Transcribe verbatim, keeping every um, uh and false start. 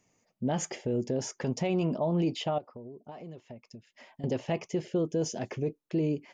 Mask filters containing only charcoal are ineffective, and effective filters are quickly